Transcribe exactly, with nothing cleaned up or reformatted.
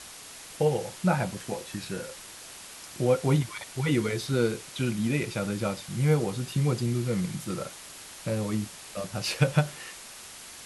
哦，那还不错。其实我我以为我以为是就是离得也相对较近，因为我是听过京都这个名字的，但是我一直不知道它是